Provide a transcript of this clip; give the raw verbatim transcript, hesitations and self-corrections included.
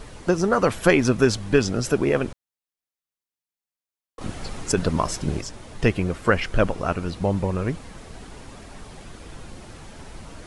There's another phase of this business that we haven't... said Demosthenes, taking a fresh pebble out of his bonbonnerie.